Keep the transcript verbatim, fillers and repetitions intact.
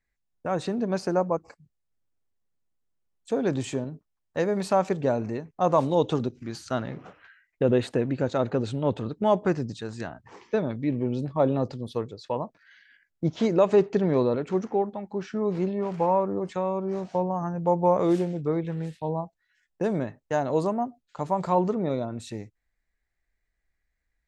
Ya şimdi mesela bak, şöyle düşün. Eve misafir geldi. Adamla oturduk biz hani, ya da işte birkaç arkadaşımla oturduk. Muhabbet edeceğiz yani. Değil mi? Birbirimizin halini hatırını soracağız falan. İki laf ettirmiyorlar. E, Çocuk oradan koşuyor, geliyor, bağırıyor, çağırıyor falan. Hani baba öyle mi, böyle mi falan. Değil mi? Yani o zaman kafan kaldırmıyor yani şeyi.